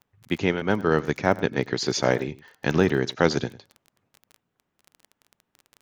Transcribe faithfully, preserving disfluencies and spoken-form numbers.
became a member of the Cabinet Makers Society and later its president.